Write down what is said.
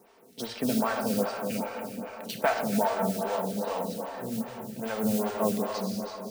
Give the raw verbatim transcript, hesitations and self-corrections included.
just keep in mind when it's keep passing the ball and everything will work out good.